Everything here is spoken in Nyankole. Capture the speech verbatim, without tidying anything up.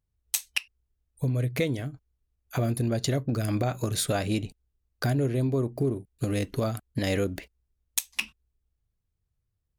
Omuri Kenya abantu nibakira kugamba Oruswahili kandi orurembo orukuru nirwetwa Nairobi.